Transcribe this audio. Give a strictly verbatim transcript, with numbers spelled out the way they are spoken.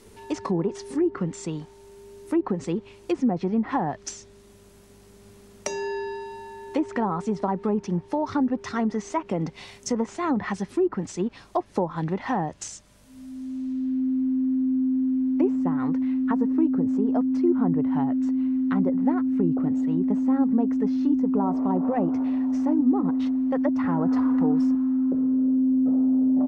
is called its frequency. Frequency is measured in hertz. This glass is vibrating four hundred times a second, so the sound has a frequency of four hundred hertz. This sound has a frequency of two hundred hertz, and at that frequency the sound makes the sheet of glass vibrate so much that the tower topples.